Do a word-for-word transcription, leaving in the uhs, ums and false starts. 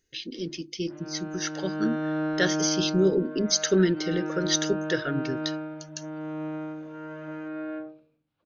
Entitäten zugesprochen, dass es sich nur um instrumentelle Konstrukte handelt.